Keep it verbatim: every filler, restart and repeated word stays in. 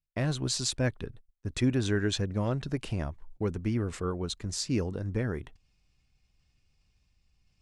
As was suspected, the two deserters had gone to the camp where the beaver fur was concealed and buried.